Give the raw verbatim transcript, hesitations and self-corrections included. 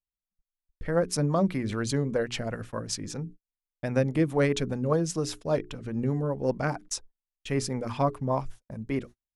Parrots and monkeys resume their chatter for a season, and then give way to the noiseless flight of innumerable bats, chasing the hawk moth and beetle.